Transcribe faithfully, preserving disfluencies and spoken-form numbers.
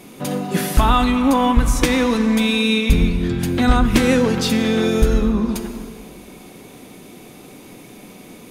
You found your home, it's here with me, and I'm here with you.